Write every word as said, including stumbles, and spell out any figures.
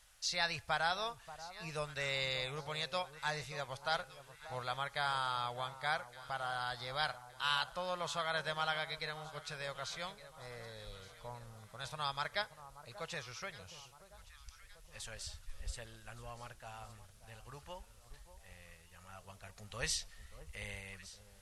se ha disparado y donde el Grupo Nieto ha decidido apostar por la marca OneCar para llevar a todos los hogares de Málaga que quieren un coche de ocasión eh, con, con esta nueva marca, el coche de sus sueños. Eso es, es el, la nueva marca del grupo, eh, llamada OneCar punto es. Eh,